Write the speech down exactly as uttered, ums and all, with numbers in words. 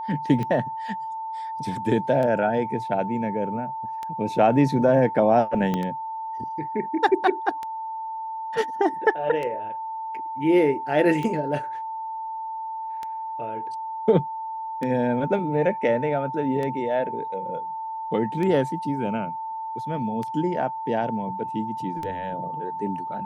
ठीक है। जो देता है राय के शादी न करना, वो शादीशुदा है, गवाह नहीं है। अरे यार, ये आयरनी वाला पार्ट। ए, मतलब मेरा कहने का मतलब ये है कि यार, पोइट्री ऐसी चीज है ना, उसमें मोस्टली आप प्यार मोहब्बत ही की चीजें हैं और दिल दुखाने